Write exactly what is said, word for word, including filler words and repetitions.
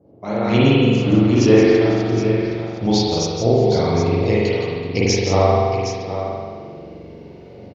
Bei einigen Fluggesellschaften muss das Aufgabegepäck extra, extra